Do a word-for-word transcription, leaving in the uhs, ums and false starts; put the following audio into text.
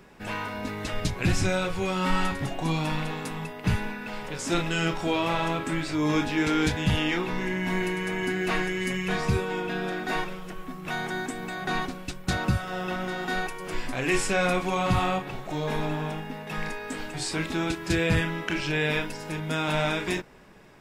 Allez savoir pourquoi personne ne croit plus aux dieux ni aux muses. Allez savoir pourquoi le seul totem que j'aime c'est ma vie.